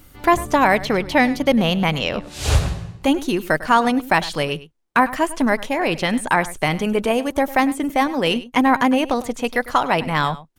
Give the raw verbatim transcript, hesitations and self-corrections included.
Press star to return to the main menu. Thank you for calling Freshly. Our customer care agents are spending the day with their friends and family and are unable to take your call right now.